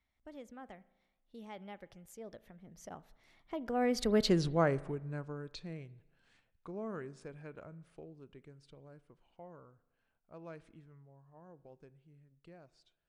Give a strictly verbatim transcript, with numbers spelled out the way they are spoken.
But his mother, he had never concealed it from himself, had glories to which his wife would never attain, glories that had unfolded against a life of horror, a life even more horrible than he had guessed.